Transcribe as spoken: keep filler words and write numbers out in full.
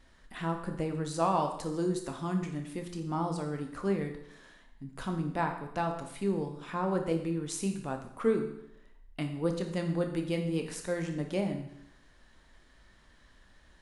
How could they resolve to lose the one hundred fifty miles already cleared and coming back without the fuel? How would they be received by the crew? And which of them would begin the excursion again?